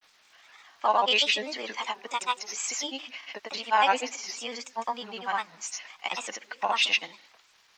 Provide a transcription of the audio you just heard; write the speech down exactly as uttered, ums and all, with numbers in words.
For occasions with hepatitis C, the device is used only once as a precaution.